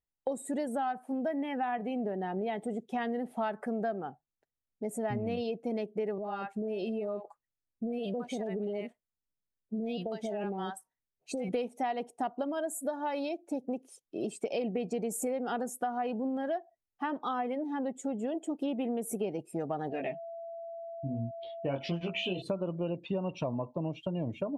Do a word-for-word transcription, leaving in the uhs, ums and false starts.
o süre zarfında ne verdiğin de önemli. Yani çocuk kendinin farkında mı? Mesela hmm. ne yetenekleri var, ne yok, neyi başarabilir, neyi başaramaz. İşte defterle kitaplama arası daha iyi, teknik işte el becerisiyle mi arası daha iyi, bunları hem ailenin hem de çocuğun çok iyi bilmesi gerekiyor bana göre. Hmm. Ya çocuk şey sanırım böyle piyano çalmaktan hoşlanıyormuş ama